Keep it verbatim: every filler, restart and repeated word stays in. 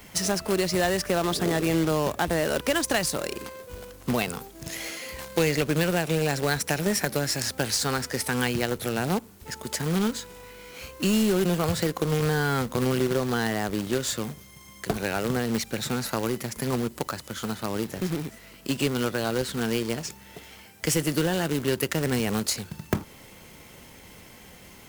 Esas curiosidades que vamos añadiendo alrededor. ¿Qué nos traes hoy? Bueno, pues lo primero, darle las buenas tardes a todas esas personas que están ahí al otro lado, escuchándonos. Y hoy nos vamos a ir con, una, con un libro maravilloso que me regaló una de mis personas favoritas. Tengo muy pocas personas favoritas. Uh-huh. Y quien me lo regaló es una de ellas, que se titula La biblioteca de medianoche.